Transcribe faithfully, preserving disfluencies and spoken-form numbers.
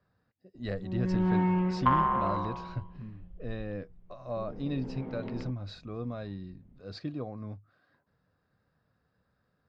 Ja, i det her tilfælde sige meget let. Mm. øh, og en af de ting, der ligesom har slået mig i adskillige år nu,